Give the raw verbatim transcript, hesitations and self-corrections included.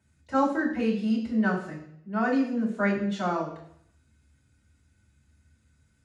Telford paid heed to nothing, not even the frightened child.